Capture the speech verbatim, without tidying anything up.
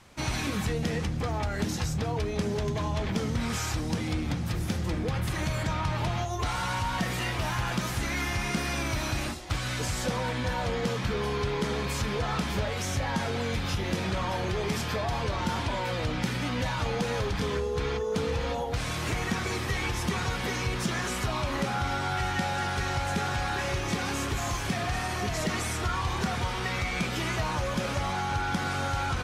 And it burns, just knowing we'll all lose sleep. But once in our whole lives it had to see. So now we'll go to a place that we can always call our home. And now we'll go, and everything's gonna be just alright. Everything's gonna be just okay. Just know that we'll make it out alive.